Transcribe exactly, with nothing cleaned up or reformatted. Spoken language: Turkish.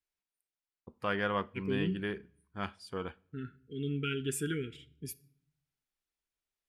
Hatta gel bak Bak bununla onun ilgili. Heh söyle. heh, onun belgeseli var. İs-